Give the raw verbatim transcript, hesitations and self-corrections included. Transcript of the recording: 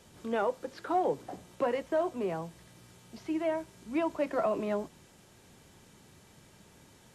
Nope, it's cold. But it's oatmeal. You see there? Real Quaker oatmeal.